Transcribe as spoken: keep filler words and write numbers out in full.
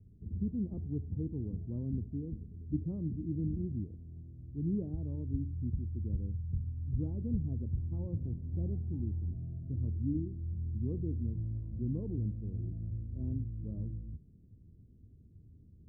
Keeping up with paperwork while in the field becomes even easier. When you add all these pieces together, Dragon has a powerful set of solutions to help you, your business, your mobile employees, and, well,